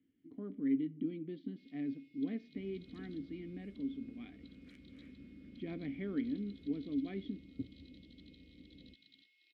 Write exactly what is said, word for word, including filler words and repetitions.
Incorporated, doing business as West Aid Pharmacy and Medical Supply. Javaharian was a licensed